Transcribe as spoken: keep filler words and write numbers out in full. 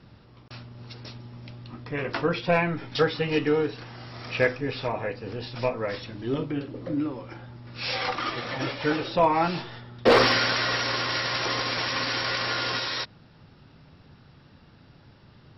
Okay, the first time, first thing you do is check your saw height. Is this about right? It's going to be a little bit lower. Just turn the saw on.